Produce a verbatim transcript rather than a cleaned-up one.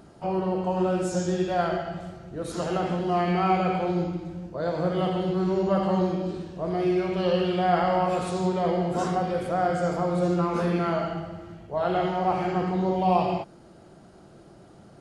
قولوا قولا سديدا يصلح لكم أعمالكم ويغفر لكم ذنوبكم ومن يطع الله ورسوله فقد فاز فوزا عظيما. واعلموا رحمكم الله